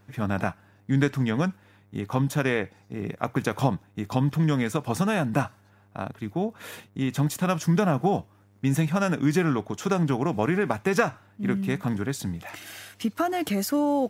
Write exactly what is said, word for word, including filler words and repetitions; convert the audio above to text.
변화다. 윤 대통령은 이 검찰의 이 앞글자 검, 이 검통령에서 벗어나야 한다. 아, 그리고 이 정치 탄압 중단하고 민생 현안 의제를 놓고 초당적으로 머리를 맞대자 이렇게 음. 강조를 했습니다. 비판을 계속